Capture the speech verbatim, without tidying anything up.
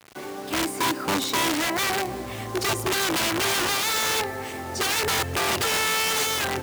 कैसी खुशी है जिसमें मैंने है जाना तेरे